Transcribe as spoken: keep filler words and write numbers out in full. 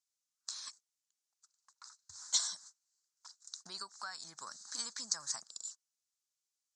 미국과 일본, 필리핀 정상이